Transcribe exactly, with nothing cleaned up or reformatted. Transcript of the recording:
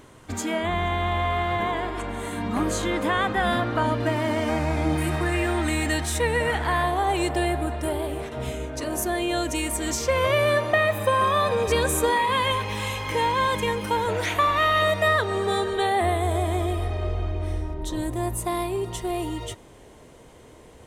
梦是他的宝贝，你会用力的去爱，对不对？就算有几次心被风剪碎，可天空还那么美，值得再追逐。